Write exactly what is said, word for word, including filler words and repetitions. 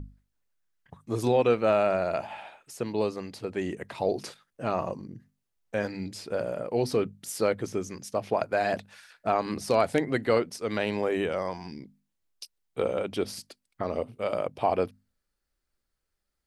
there's a lot of uh, symbolism to the occult, um, and uh, also circuses and stuff like that. Um, so I think the goats are mainly um, uh, just kind of uh, part of